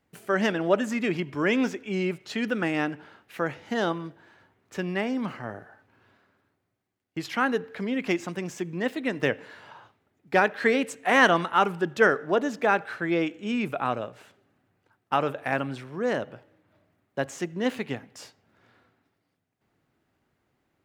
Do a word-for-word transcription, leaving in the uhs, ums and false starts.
for him. And what does he do? He brings Eve to the man for him to name her. He's trying to communicate something significant there. God creates Adam out of the dirt. What does God create Eve out of? Out of Adam's rib. That's significant.